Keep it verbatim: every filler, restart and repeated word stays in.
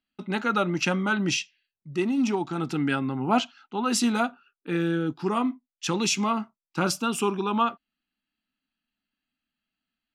ne kadar mükemmelmiş denince o kanıtın bir anlamı var. Dolayısıyla e, kuram, çalışma, tersten sorgulama